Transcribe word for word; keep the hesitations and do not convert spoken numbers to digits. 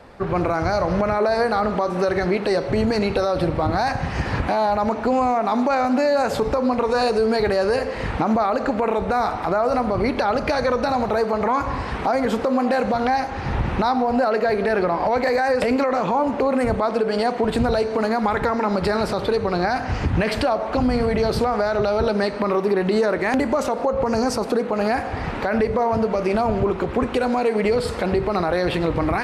பண்ணுறாங்க. ரொம்ப நாளாகவே நானும் பார்த்துட்டு தான் இருக்கேன். வீட்டை எப்பயுமே நீட்டாக தான் வச்சுருப்பாங்க. நமக்கும் நம்ம வந்து சுத்தம் பண்ணுறது எதுவுமே கிடையாது, நம்ம அழுக்குப்படுறது தான். அதாவது நம்ம வீட்டை அழுக்காக்கிறது தான் நம்ம ட்ரை பண்ணுறோம். அவங்க சுத்தம் பண்ணிட்டே இருப்பாங்க, நாம் வந்து அழுக்காக்கிட்டே இருக்கிறோம். ஓகே காய்ஸ், எங்களோட ஹோம் டூர் நீங்கள் பார்த்துருப்பீங்க. பிடிச்சிருந்தால் லைக் பண்ணுங்கள், மறக்காமல் நம்ம சேனலை சப்ஸ்கிரைப் பண்ணுங்கள். நெக்ஸ்ட்டு அப்கமிங் வீடியோஸ்லாம் வேறு லெவலில் மேக் பண்ணுறதுக்கு ரெடியாக இருக்கேன். கண்டிப்பாக சப்போர்ட் பண்ணுங்கள், சப்ஸ்கிரைப் பண்ணுங்கள். கண்டிப்பாக வந்து பார்த்திங்கன்னா உங்களுக்கு பிடிக்கிற மாதிரி வீடியோஸ் கண்டிப்பாக நான் நிறைய விஷயங்கள் பண்ணுறேன்.